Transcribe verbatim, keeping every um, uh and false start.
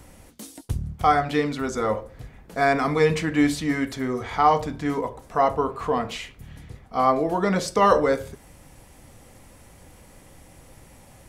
Hi, I'm James Rizzo, and I'm going to introduce you to how to do a proper crunch. Uh, what we're going to start with